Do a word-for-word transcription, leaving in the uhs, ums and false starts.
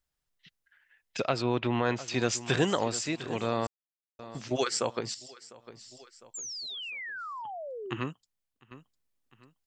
D- Also du meinst, wie das drin aussieht oder wo es auch ist? Mhm.